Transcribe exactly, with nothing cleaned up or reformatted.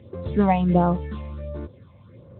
It's the rainbow.